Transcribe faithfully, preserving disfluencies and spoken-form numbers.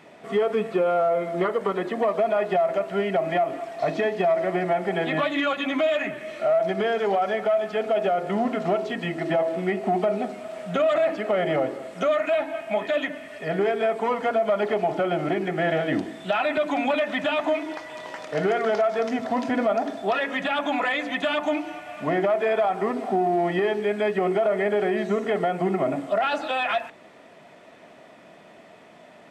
Tiada mereka pada cuba kan ajar kat tuai namnial, ajar jar kat beman kan ni. Ibu jadi orang ni meri. Ni meri wane kan cer kat jar dud dua cidi biak ngai kuban. Dore. Cipa ini orang. Dore mukhtalif. Elwel kol kan mana ke mukhtalif rin ni meri aliu. Lari dokum wallet bitakum. Elwel wega dem ni kun pin mana? Wallet bitakum, rais bitakum. Wega de randun ku yen ni jongar angin rais dun ke man dun mana? Ras